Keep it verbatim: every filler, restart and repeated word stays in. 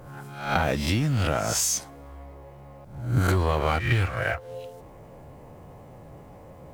Один раз. Глава первая.